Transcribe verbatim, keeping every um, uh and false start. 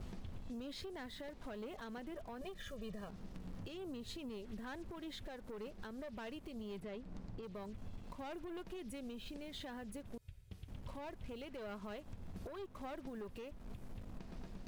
Machine আসার ফলে আমাদের অনেক সুবিধা। এই মেশিনে ধান পরিষ্কার করে আমরা বাড়িতে নিয়ে যাই এবং খড়গুলোকে যে মেশিনের সাহায্যে খড় ফেলে দেওয়া হয়, ওই খড়গুলোকে